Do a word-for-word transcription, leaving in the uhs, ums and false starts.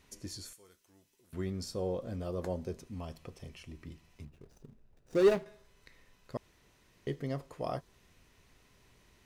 This is for the group win, so another one that might potentially be interesting. So yeah, shaping up quite